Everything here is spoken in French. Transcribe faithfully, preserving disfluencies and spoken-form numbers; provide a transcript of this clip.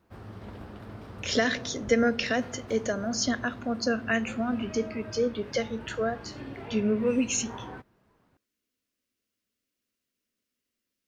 Clark, démocrate, est un ancien arpenteur adjoint du député du Territoire du Nouveau-Mexique.